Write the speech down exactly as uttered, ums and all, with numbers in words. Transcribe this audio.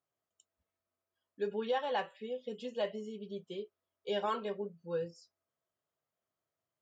Le brouillard et la pluie réduisent la visibilité et rendent les routes boueuses.